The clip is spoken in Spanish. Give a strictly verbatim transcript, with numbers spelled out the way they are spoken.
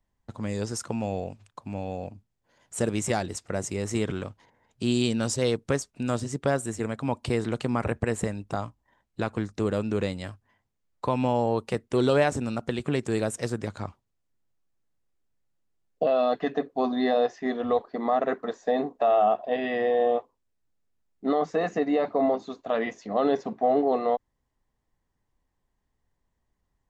con medios es como, como serviciales, por así decirlo. Y no sé, pues no sé si puedas decirme como qué es lo que más representa la cultura hondureña. Como que tú lo veas en una película y tú digas, eso es de acá. Ah, ¿qué te podría decir lo que más representa? Eh, no sé, sería como sus tradiciones, supongo, ¿no?